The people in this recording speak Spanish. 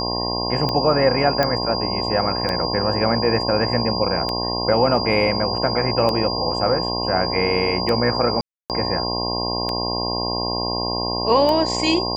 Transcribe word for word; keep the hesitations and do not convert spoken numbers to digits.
que es un poco de Real Time Strategy, se llama el género, que es básicamente de estrategia en tiempo real. Pero bueno, que me gustan casi todos los videojuegos, ¿sabes? O sea, que yo me dejo recomendar que sea. Oh, sí.